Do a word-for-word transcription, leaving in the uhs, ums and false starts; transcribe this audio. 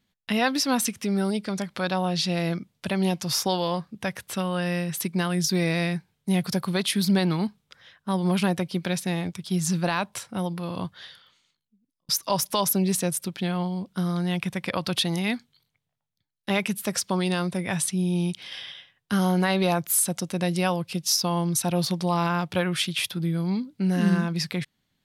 A ja by som asi k tým milníkom tak povedala, že pre mňa to slovo tak celé signalizuje nejakú takú väčšiu zmenu, alebo možno aj taký presne taký zvrat, alebo o stoosemdesiat stupňov nejaké také otočenie. A ja keď si tak spomínam, tak asi najviac sa to teda dialo, keď som sa rozhodla prerušiť štúdium na mm. vysokej škole